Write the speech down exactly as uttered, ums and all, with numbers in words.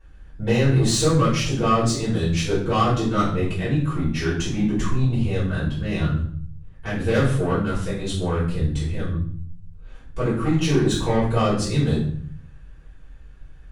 Man is so much to God's image that God did not make any creature to be between him and man, and therefore nothing is more akin to him. But a creature is called God's image